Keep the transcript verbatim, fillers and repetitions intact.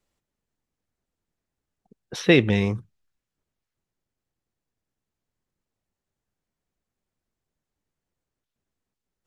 Sei bem.